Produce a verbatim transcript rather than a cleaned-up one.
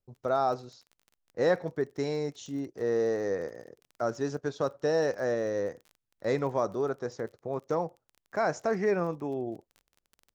com prazos, é competente, é, às vezes a pessoa até é, é inovadora até certo ponto. Então, cara, você tá gerando